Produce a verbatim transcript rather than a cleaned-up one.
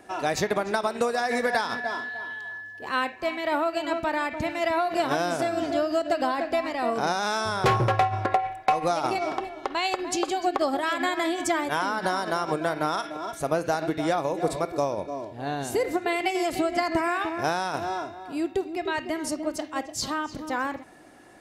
Cassette बनना बंद हो जाएगी बेटा। आटे में रहोगे ना पराठे में रहोगे, हमसे उलझोगे तो घाटे में रहोगे। लेकिन मैं इन चीजों को दोहराना नहीं चाहती। ना ना ना मुन्ना ना, समझदार बिटिया हो, कुछ मत कहो। सिर्फ मैंने ये सोचा था यूट्यूब के माध्यम से कुछ अच्छा प्रचार